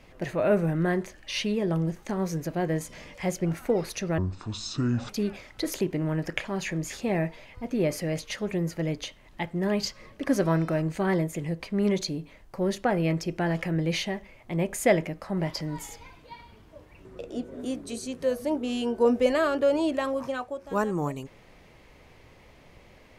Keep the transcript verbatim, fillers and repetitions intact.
But for over a month, she, along with thousands of others, has been forced to run for safety to sleep in one of the classrooms here at the S O S Children's Village at night because of ongoing violence in her community caused by the anti-Balaka militia and ex-Seleka combatants. One morning,